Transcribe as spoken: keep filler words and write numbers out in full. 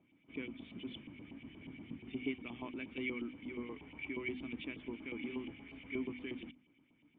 Just, just to hit the heart. Let's say you're you're curious on a chessboard, go. You'll Google search it.